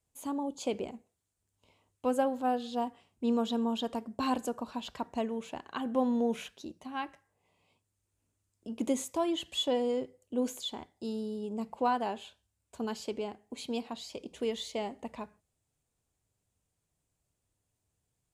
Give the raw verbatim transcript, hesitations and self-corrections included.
samą Ciebie. Bo zauważ, że mimo, że może tak bardzo kochasz kapelusze albo muszki, tak? I gdy stoisz przy lustrze i nakładasz to na siebie, uśmiechasz się i czujesz się taka